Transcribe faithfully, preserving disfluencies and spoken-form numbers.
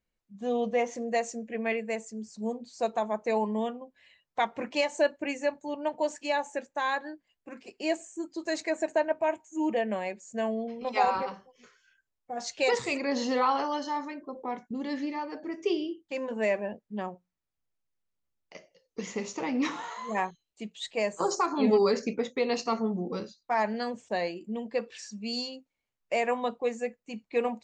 do décimo, décimo primeiro e décimo segundo, só estava até o nono, pá, porque essa, por exemplo, não conseguia acertar, porque esse tu tens que acertar na parte dura, não é? Senão não yeah. vale a pena. Pá, esquece. Mas, regra geral, ela já vem com a parte dura virada para ti. Quem me dera, não. Isso é estranho. Yeah. Tipo, esquece. Elas estavam eu... boas, tipo, as penas estavam boas. Pá, não sei, nunca percebi. Era uma coisa que, tipo, que eu não